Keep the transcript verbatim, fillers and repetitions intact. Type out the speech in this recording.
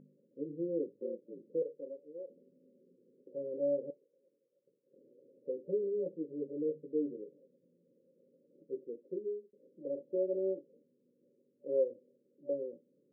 So two inches was enough to do this. It's a two by seven inch or by